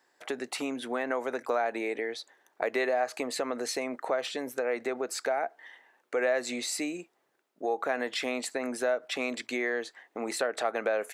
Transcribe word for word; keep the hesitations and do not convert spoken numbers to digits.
After the team's win over the Gladiators, I did ask him some of the same questions that I did with Scott, but as you see, we'll kind of change things up, change gears, and we start talking about a few